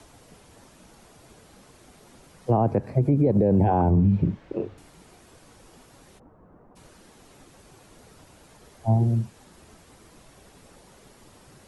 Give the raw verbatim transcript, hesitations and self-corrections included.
เราอาจจะแค่ขี้เกียจเดินทางอ๋อ